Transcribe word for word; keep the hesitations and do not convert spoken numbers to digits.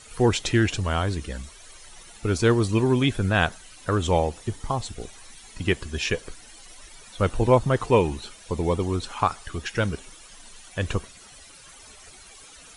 forced tears to my eyes again. But as there was little relief in that, I resolved, if possible, to get to the ship. So I pulled off my clothes, for the weather was hot to extremity, and took them.